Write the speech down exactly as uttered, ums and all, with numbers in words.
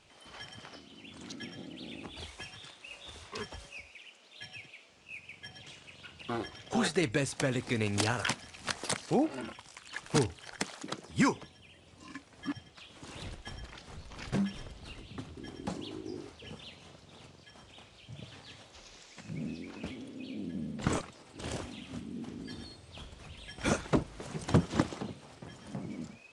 Who's the best pelican in Yara? Who? Who? You!